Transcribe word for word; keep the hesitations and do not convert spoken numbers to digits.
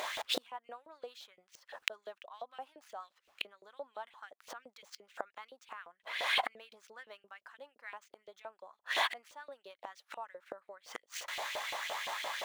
He had no relations, but lived all by himself in a little mud hut some distance from any town, and made his living by cutting grass in the jungle and selling it as fodder for horses.